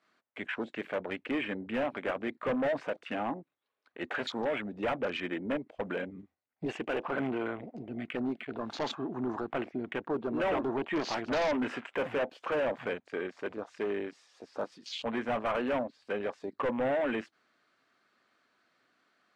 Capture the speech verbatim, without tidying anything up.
quelque chose qui est fabriqué, j'aime bien regarder comment ça tient. Et très souvent, je me dis, ah bah j'ai les mêmes problèmes. Mais c'est pas des problèmes de, de mécanique dans le sens où vous n'ouvrez pas le, le capot d'un moteur de voiture, par exemple. Non, mais c'est tout à fait abstrait, en fait. C'est-à-dire, c'est, c'est ça, ce sont des invariants. C'est-à-dire, c'est comment les